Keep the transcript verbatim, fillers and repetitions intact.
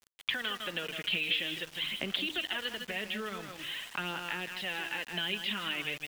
turn off the notifications, and keep it out of the bedroom uh, at uh, at nighttime. If,